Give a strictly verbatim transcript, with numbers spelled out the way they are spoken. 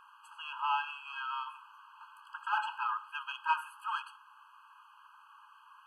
It's very high uh, attraction power. Everybody passes through it.